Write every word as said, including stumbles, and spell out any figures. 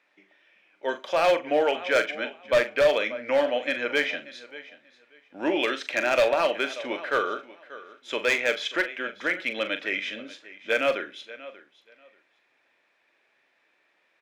or cloud moral judgment by dulling normal inhibitions. Rulers cannot allow this to occur, so they have stricter drinking limitations than others.